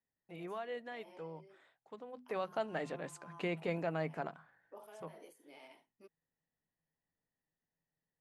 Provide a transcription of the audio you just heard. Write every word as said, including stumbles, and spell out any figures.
言われないと、子供ってわかんないじゃないですか。経験がないから。そう。